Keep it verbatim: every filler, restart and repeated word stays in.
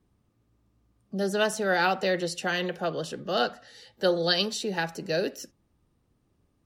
Those of us who are out there just trying to publish a book, the lengths you have to go to